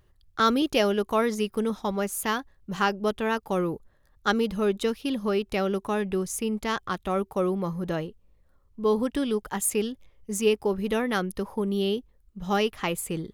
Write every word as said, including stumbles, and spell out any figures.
আমি তেওঁলোকৰ যিকোনো সমস্যা ভাগ বতৰা কৰোঁ, আমি ধৈৰ্যশীল হৈ তেওঁলোকৰ দুঃচিন্তা আঁতৰ কৰোঁ মহোদয়। বহুতো লোক আছিল যিয়ে ক'ভিডৰ নামটো শুনিয়েই ভয় খাইছিল।